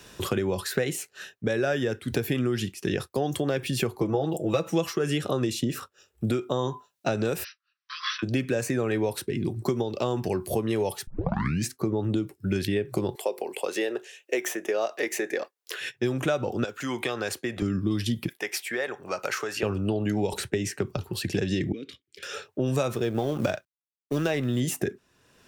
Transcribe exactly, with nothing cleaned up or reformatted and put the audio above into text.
entre les workspaces, ben là il y a tout à fait une logique, c'est-à-dire quand on appuie sur commande, on va pouvoir choisir un des chiffres de un à neuf pour se déplacer dans les workspaces. Donc commande un pour le premier workspace, commande deux pour le deuxième, commande trois pour le troisième, et cetera, et cetera. Et donc là, bah, on n'a plus aucun aspect de logique textuelle, on ne va pas choisir le nom du workspace comme raccourci clavier ou autre. On va vraiment, bah, on a une liste